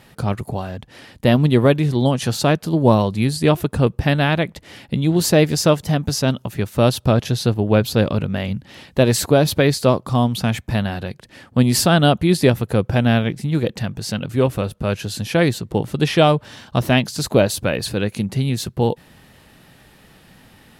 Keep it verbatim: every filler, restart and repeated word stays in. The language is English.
card required. Then when you're ready to launch your site to the world, use the offer code PENADDICT and you will save yourself ten percent off your first purchase of a website or domain. That is squarespace.com slash PENADDICT. When you sign up, use the offer code PENADDICT and you'll get ten percent of your first purchase and show your support for the show. Our thanks to Squarespace for their continued support.